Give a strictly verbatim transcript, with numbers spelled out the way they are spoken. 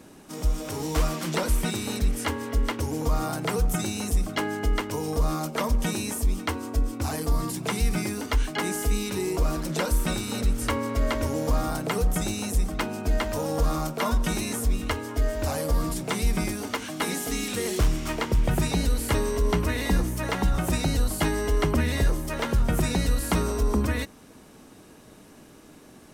Oh, I just feel it. Oh, I notice it. Oh, I come kiss me. I want to give you this feeling. Oh, I just feel it. Oh, I notice it. Oh, I come kiss me. I want to give you this feeling. Feel so real. Feel so real. Feel so real.